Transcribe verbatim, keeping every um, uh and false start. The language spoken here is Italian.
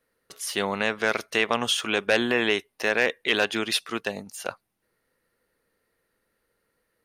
Le conversazioni vertevano sulle belle lettere e la giurisprudenza.